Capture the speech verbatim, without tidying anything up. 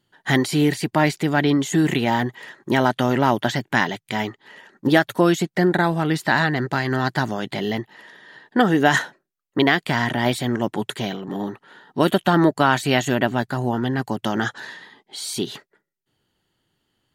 Hän siirsi paistivadin syrjään ja latoi lautaset päällekkäin. Jatkoi sitten rauhallista äänenpainoa tavoitellen. No hyvä, minä kääräisen loput kelmuun. Voit ottaa mukaasi ja syödä vaikka huomenna kotona. Si.